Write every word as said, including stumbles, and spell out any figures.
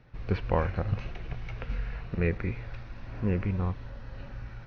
This part, huh? Maybe. Maybe not.